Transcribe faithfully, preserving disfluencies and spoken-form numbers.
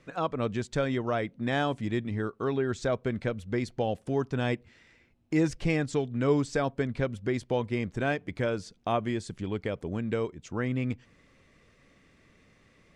Up, and I'll just tell you right now, if you didn't hear earlier, South Bend Cubs baseball for tonight is canceled. No South Bend Cubs baseball game tonight because, obvious, if you look out the window, it's raining.